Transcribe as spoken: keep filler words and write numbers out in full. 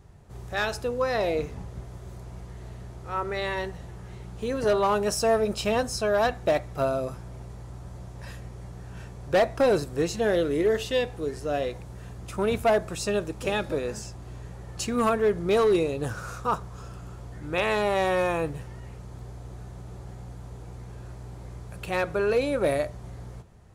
passed away. Oh man, he was the longest serving chancellor at Bekpo. Bekpo's visionary leadership was like twenty-five percent of the campus. two hundred million. Man. I can't believe it.